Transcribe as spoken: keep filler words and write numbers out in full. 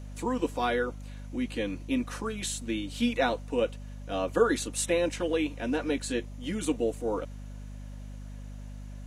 through the fire, we can increase the heat output uh, very substantially, and that makes it usable for